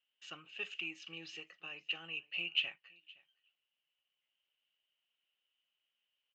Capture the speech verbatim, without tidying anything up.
some fifties music by Johnny Paycheck.